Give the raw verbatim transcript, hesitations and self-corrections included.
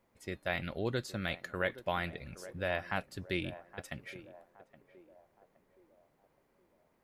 that in order to make correct bindings, there had to be attention.